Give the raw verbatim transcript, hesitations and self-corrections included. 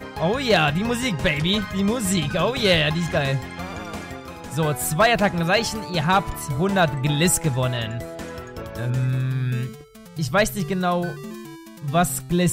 Oh ja, die Musik, Baby. Die Musik. Oh yeah, die ist geil. So, zwei Attacken reichen. Ihr habt hundert Gliss gewonnen. Ähm, ich weiß nicht genau, was Gliss